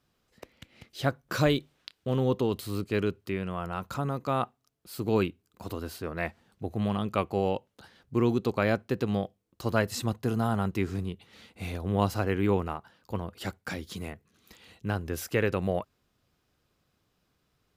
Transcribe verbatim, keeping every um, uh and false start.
ひゃっかい物事を続けるっていうのはなかなかすごいことですよね。僕もなんかこうブログとかやってても途絶えてしまってるななんていうふうに、えー思わされるようなこのひゃっかい記念なんですけれども、